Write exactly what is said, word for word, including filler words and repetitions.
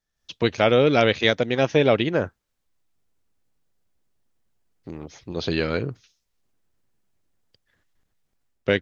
Pues claro, la vejiga también hace la orina. Mm, No sé yo, ¿eh? Pues